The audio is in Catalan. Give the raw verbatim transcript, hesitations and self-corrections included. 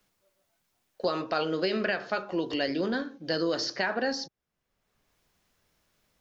Quan pel novembre fa cluc la lluna, de dues cabres...